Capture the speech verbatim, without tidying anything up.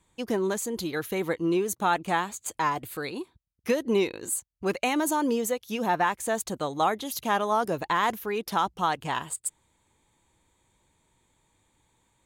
You can listen to your favorite news podcasts ad-free. Good news. With Amazon Music, you have access to the largest catalog of ad-free top podcasts.